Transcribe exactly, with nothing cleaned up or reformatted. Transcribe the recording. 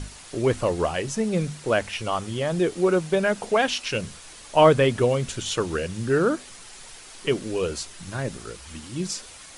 With a rising inflection on the end, it would have been a question. Are they going to surrender? It was neither of these.